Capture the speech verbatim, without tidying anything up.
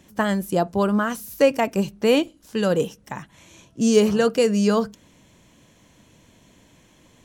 estancia, por más seca que esté, florezca. Y es lo que Dios